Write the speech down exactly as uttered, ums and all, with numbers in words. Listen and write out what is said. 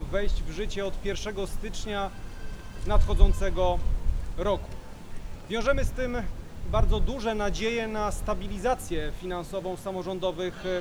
wejść w życie od pierwszego stycznia nadchodzącego roku. Wiążemy z tym bardzo duże nadzieje na stabilizację finansową samorządowych